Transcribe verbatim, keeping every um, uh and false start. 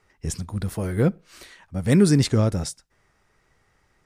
Ist eine gute Folge. Aber wenn du sie nicht gehört hast,